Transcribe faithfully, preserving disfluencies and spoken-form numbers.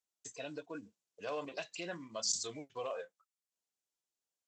الكلام ده كله اللي هو من الاخر كده ما تصدموش برايك.